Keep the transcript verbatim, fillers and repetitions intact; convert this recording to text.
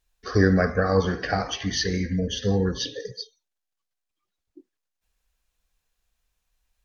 clear my browser cache to save more storage space.